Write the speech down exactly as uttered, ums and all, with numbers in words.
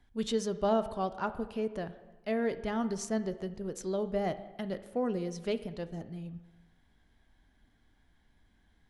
which is above called Aquaqueta, ere it down descendeth into its low bed, and at Forli is vacant of that name.